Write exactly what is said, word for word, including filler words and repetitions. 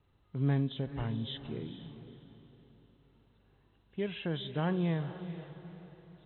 w męce pańskiej. Pierwsze zdanie